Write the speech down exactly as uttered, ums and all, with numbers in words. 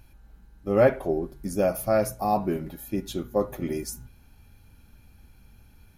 The record is their first album to feature vocalist